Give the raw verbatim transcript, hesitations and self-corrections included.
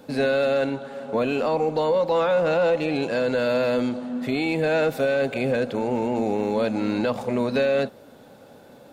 والأرض وضعها للأنام فيها فاكهة والنخل ذات